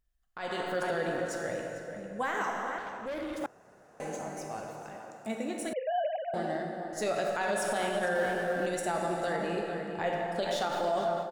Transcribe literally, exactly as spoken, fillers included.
I did it for thirty. It's great. Wow. Where do you find this on Spotify? I think it's like corner. So if I was playing her newest album, thirty, I'd click shuffle.